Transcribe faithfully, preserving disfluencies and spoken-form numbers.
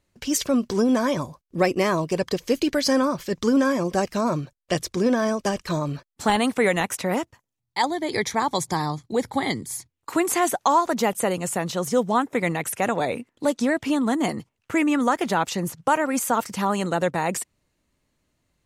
piece from Blue Nile. Right now, get up to fifty percent off at Blue Nile dot com. That's Blue Nile dot com. Planning for your next trip? Elevate your travel style with Quince. Quince has all the jet-setting essentials you'll want for your next getaway, like European linen, premium luggage options, buttery soft Italian leather bags.